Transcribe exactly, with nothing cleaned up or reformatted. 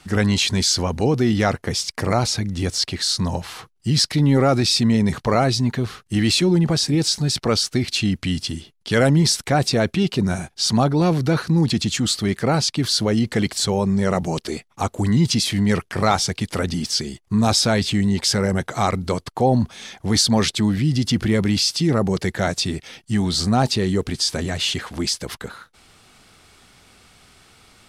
граничной свободы яркость красок детских снов, искреннюю радость семейных праздников и веселую непосредственность простых чаепитий. Керамист Катя Опекина смогла вдохнуть эти чувства и краски в свои коллекционные работы. Окунитесь в мир красок и традиций. На сайте юник ceramic art точка ком вы сможете увидеть и приобрести работы Кати и узнать о ее предстоящих выставках.